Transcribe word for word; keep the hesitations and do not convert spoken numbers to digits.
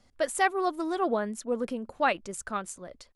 but several of the little ones were looking quite disconsolate.